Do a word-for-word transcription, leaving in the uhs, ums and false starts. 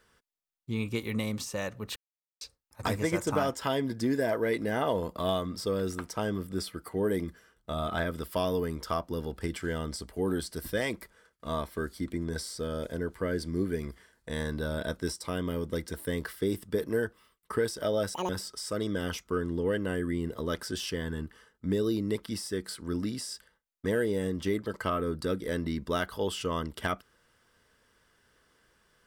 you can get your name said, which I think, I think it's time. about time to do that right now. Um, so as the time of this recording, uh, I have the following top-level Patreon supporters to thank uh, for keeping this uh, enterprise moving. And uh, at this time, I would like to thank Faith Bittner, Chris L S S, Sonny Mashburn, Laura Nyreen, Alexis Shannon, Millie, Nikki Six, Release, Marianne, Jade Mercado, Doug Endy, Black Hole Sean, Cap.